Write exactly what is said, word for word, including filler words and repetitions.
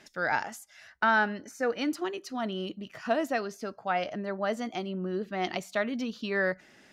for us. Um, so in twenty twenty, because I was so quiet and there wasn't any movement, I started to hear